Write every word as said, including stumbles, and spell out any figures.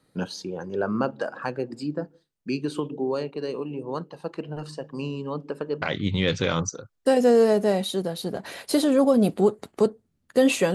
نفسي. يعني لما ابدا حاجه جديده بيجي صوت جوايا كده يقول لي هو انت فاكر نفسك مين وانت فاكر.哎，音乐这样子。对对对对，是的，是的。其实如果你不不跟旋